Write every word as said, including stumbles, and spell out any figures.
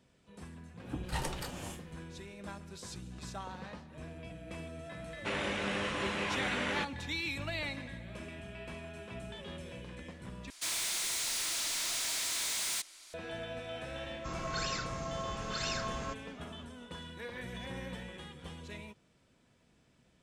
See him at the seaside, beaching and tealing.